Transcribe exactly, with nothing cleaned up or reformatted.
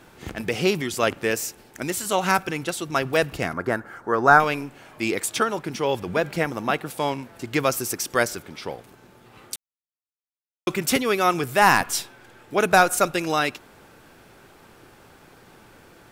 And behaviors like this, and this is all happening just with my webcam. Again, we're allowing the external control of the webcam and the microphone to give us this expressive control. So continuing on with that, what about something like